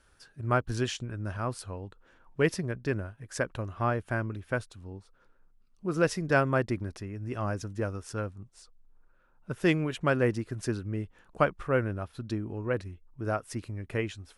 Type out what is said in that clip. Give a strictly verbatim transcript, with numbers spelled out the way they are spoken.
In my position in the household, waiting at dinner, except on high family festivals, was letting down my dignity in the eyes of the other servants, a thing which my lady considered me quite prone enough to do already, without seeking occasions